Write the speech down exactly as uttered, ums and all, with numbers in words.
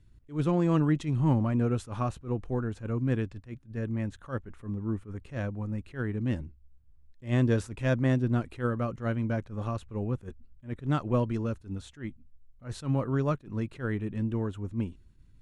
It was only on reaching home I noticed the hospital porters had omitted to take the dead man's carpet from the roof of the cab when they carried him in. And as the cabman did not care about driving back to the hospital with it, and it could not well be left in the street, I somewhat reluctantly carried it indoors with me.